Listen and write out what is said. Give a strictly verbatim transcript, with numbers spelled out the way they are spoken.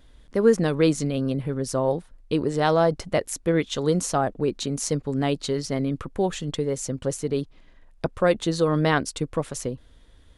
There was no reasoning in her resolve. It was allied to that spiritual insight which, in simple natures and in proportion to their simplicity, approaches or amounts to prophecy.